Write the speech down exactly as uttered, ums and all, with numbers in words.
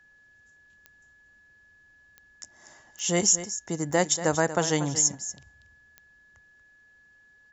жесть передач давай поженимся